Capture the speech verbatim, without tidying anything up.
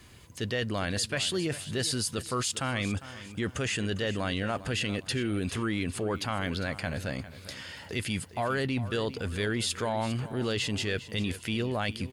the deadline, especially if this is the first time you're pushing the deadline. You're not pushing it two and three and four times and that kind of thing. If you've already built a very strong relationship and you feel like you